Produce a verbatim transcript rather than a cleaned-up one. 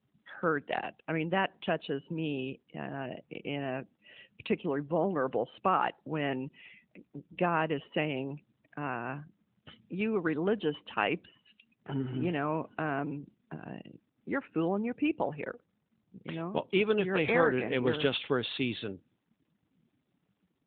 heard that. I mean, that touches me uh, in a particularly vulnerable spot when God is saying, uh, you religious types, mm-hmm. you know, um, uh, you're fooling your people here. You know? Well, even if you're they heard it, it was just for a season.